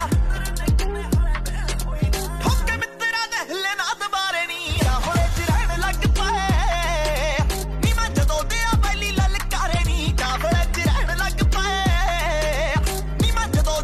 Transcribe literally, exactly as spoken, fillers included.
ठोके मित्रा दे हिले ना दोबारे नी राहोले च रहन लग पाए नी मैं जदों दिया पहली ललकारे नी काफले च रहन लग पाए नी मैं जदों